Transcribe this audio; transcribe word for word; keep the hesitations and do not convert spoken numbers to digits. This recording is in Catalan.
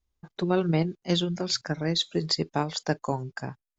Actualment és un dels carrers principals de Conca.